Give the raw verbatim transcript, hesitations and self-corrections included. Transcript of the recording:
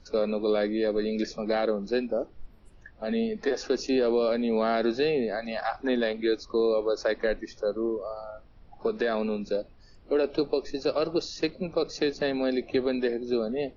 गर्नको लागि अब इङ्ग्लिसमा गाह्रो हुन्छ नि त। अनि त्यसपछि अब अनि उहाँहरू चाहिँ अनि आफ्नै ल्याङ्ग्वेजको अब साइकियाट्रिस्टहरू खोज्दै आउनुहुन्छ एउटा त्यो पक्ष चाहिँ। अर्को सेकेन्ड पक्ष चाहिँ मैले के पनि देखेको छु भने